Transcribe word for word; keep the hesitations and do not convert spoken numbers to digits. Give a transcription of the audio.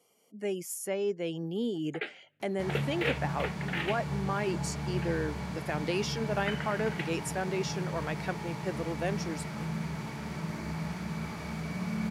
they say they need, and then think about what might either the foundation that I'm part of, the Gates Foundation, or my company, Pivotal Ventures,